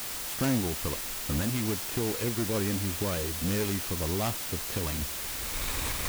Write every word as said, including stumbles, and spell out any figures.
strangle Philip, and then he would kill everybody in his way merely for the lust of killing.